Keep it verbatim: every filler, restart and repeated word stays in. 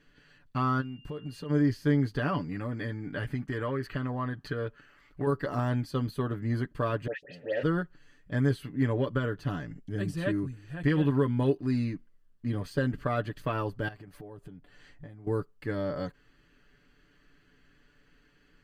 on putting some of these things down, you know, and, and I think they'd always kind of wanted to work on some sort of music project together. And this, you know, what better time than exactly. to Heck be able yeah. to remotely, you know, send project files back and forth and, and work, uh,